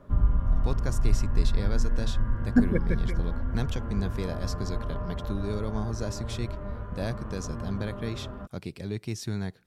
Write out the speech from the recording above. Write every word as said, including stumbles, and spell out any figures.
A podcast készítés élvezetes, de körülményes dolog. Nem csak mindenféle eszközökre, meg stúdióra van hozzá szükség, de elkötelezett emberekre is, akik előkészülnek,